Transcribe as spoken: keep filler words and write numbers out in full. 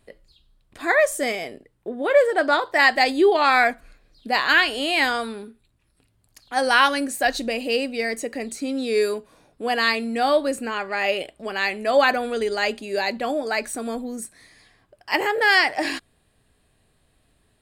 person? What is it about that, that you are, that I am allowing such behavior to continue when I know it's not right, when I know I don't really like you? I don't like someone who's, and I'm not,